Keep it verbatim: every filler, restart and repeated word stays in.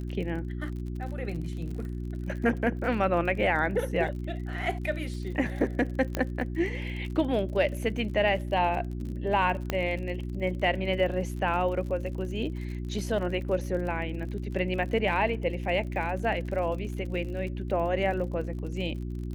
macchina. Ah, pure venticinque. Madonna, che ansia. Eh, capisci? Comunque, se ti interessa l'arte nel, nel termine del restauro, cose così, ci sono dei corsi online. Tu ti prendi i materiali, te li fai a casa e provi seguendo i tutorial o cose così.